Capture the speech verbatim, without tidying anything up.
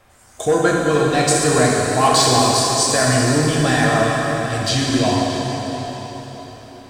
Corbett will next direct Box Lots, starring Rooney Mara and Jude Law.